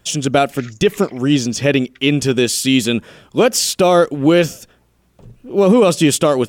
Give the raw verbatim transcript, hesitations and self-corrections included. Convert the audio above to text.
questions about for different reasons heading into this season. Let's start with, well, who else do you start with